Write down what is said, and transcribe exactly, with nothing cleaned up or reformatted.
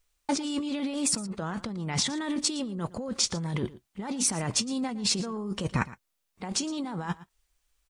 ジーミル・レイソンと後にナショナルチームのコーチとなるラリサ・ラチニナに指導を受けた。ラチニナは、